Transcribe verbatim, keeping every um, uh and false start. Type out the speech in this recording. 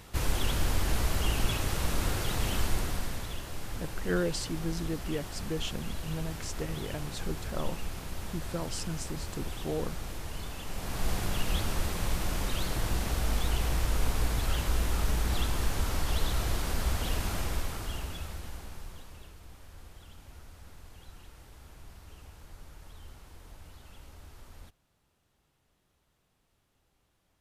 At Paris, he visited the exhibition, and the next day, at his hotel, he fell senseless to the floor.